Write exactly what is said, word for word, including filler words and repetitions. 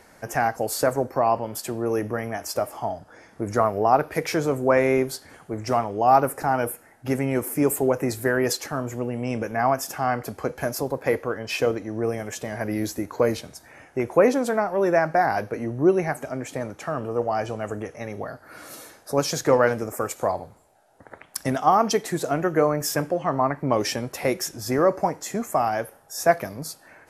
tackle several problems to really bring that stuff home. We've drawn a lot of pictures of waves. We've drawn a lot of kind of giving you a feel for what these various terms really mean, but now it's time to put pencil to paper and show that you really understand how to use the equations. The equations are not really that bad, but you really have to understand the terms, otherwise you'll never get anywhere. So let's just go right into the first problem. An object who's undergoing simple harmonic motion takes zero point two five seconds